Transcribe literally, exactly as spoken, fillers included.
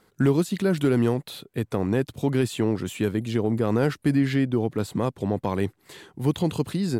Le recyclage de l'amiante est en nette progression. Je suis avec Jérôme Garnage, P D G d'Europlasma, pour m'en parler. Votre entreprise